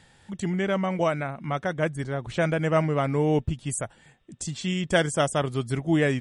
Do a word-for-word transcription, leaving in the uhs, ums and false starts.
kuti mune ramangwana makagadzirira kushanda nevamwe vanopikisa, tichitarisa sarudzo dziri kuuya